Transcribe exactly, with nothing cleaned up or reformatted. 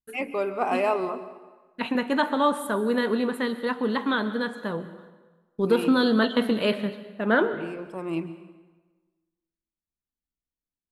ناكل بقى يلا. احنا كده خلاص سوينا، قولي مثلا الفراخ واللحمه عندنا استوى، وضفنا ماشي. الملح في الاخر، تمام. ايوه تمام.